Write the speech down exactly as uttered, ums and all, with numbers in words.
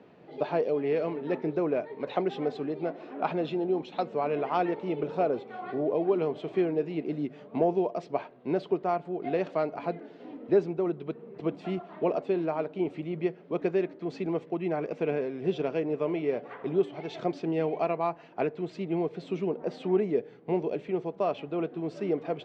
ضحايا اوليائهم، لكن الدوله ما تحملش مسؤوليتنا. احنا جينا اليوم نتحدثوا على العالقين بالخارج، واولهم سفير النذير اللي موضوع اصبح الناس كل تعرفه لا يخفى عن احد. لازم الدوله تثبت فيه، والاطفال العالقين في ليبيا وكذلك التونسيين المفقودين على اثر الهجره غير النظاميه اللي يوصلوا حتى خمسمائة وأربعة، على التونسيين اللي هم في السجون السوريه منذ ألفين وثلاثة عشر، والدوله التونسيه ما تحبش